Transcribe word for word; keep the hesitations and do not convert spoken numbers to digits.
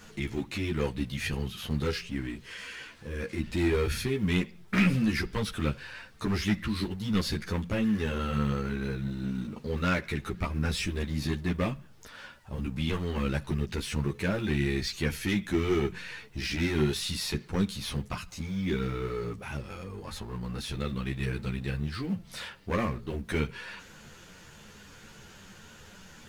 évoqué lors des différents sondages qui avaient euh, été euh, faits, mais je pense que, là, comme je l'ai toujours dit dans cette campagne, euh, on a quelque part nationalisé le débat, en oubliant la connotation locale, et ce qui a fait que j'ai six sept points qui sont partis euh, bah, au Rassemblement national dans les, dans les derniers jours. Voilà, donc... Euh,